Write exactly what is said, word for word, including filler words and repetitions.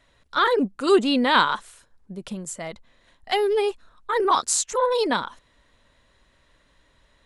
I'm good enough, the king said. Only I'm not strong enough.